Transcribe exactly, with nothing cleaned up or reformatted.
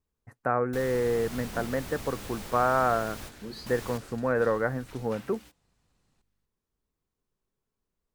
estable mentalmente por culpa Uy, del consumo de drogas en su juventud.